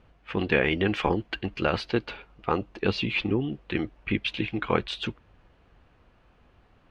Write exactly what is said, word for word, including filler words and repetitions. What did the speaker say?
Von der einen Front entlastet, wandte er sich nun dem päpstlichen Kreuzzug